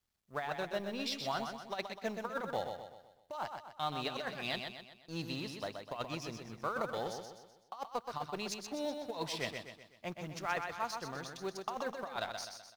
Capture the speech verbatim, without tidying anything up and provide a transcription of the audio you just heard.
rather than niche ones like the convertible. But, on the other hand, E Vs like buggies and convertibles up a company's cool quotient and can drive customers to its other products,